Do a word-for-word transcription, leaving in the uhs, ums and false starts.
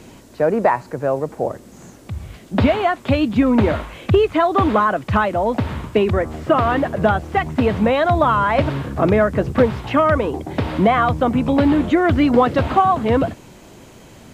Jody Baskerville reports. J F K Junior He's held a lot of titles. Favorite son, the sexiest man alive, America's Prince Charming. Now some people in New Jersey want to call him